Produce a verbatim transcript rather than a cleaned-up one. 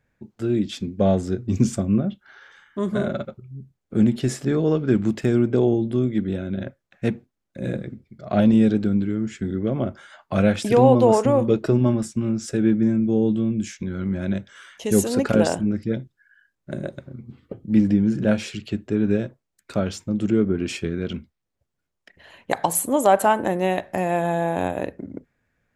yapıldığı için bazı insanlar Hı e, hı. önü kesiliyor olabilir. Bu teoride olduğu gibi yani hep e, aynı yere döndürüyormuş gibi ama Yo, araştırılmamasının, doğru. bakılmamasının sebebinin bu olduğunu düşünüyorum. Yani yoksa Kesinlikle. karşısındaki e, bildiğimiz ilaç şirketleri de karşısında duruyor böyle şeylerin. Ya aslında zaten hani